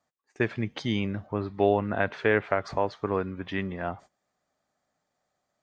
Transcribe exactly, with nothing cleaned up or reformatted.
Stephanie Keene was born at Fairfax Hospital in Virginia.